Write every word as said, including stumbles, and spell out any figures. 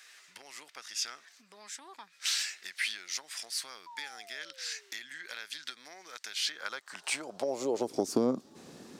Bonjour Patricia. Bonjour. Et puis Jean-François Béringuel, élu à la ville de Mende, attaché à la culture. Bonjour Jean-François.